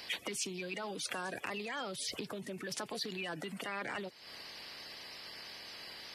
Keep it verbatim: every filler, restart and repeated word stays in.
decidió ir a buscar aliados y contempló esta posibilidad de entrar a los